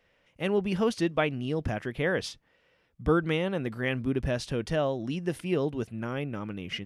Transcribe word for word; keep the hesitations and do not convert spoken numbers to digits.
and will be hosted by Neil Patrick Harris. Birdman and the Grand Budapest Hotel lead the field with nine nominations.